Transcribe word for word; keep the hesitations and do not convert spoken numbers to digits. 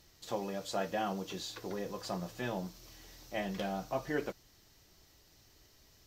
It's totally upside down, which is the way it looks on the film. And uh, up here at the